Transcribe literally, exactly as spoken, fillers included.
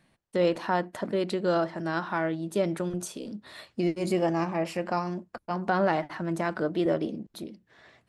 对他，他对这个小男孩儿一见钟情，因为这个男孩儿是刚刚搬来他们家隔壁的邻居，